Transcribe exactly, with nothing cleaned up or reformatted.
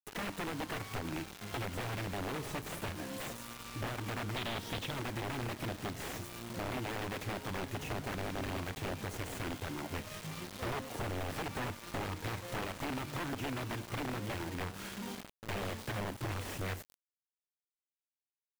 Scatole di cartoni, gli azzari dell'Ossex Stevens, guardarobiere ufficiale di Mannequin Peace, millenovecentoventicinque millenovecentosessantanove. L'acqua all'avito ho aperto la prima pagina del primo diario e tanto si è